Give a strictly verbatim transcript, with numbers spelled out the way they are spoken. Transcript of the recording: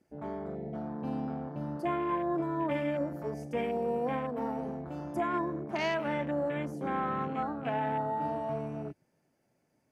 Don't know if it's day or night, don't care whether it's wrong or right.